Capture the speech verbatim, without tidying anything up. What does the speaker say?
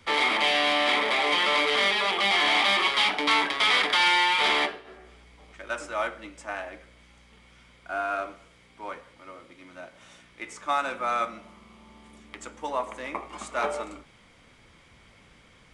Okay, that's the opening tag. Um, boy, where do I begin with that? It's kind of, um, it's a pull-off thing. It starts on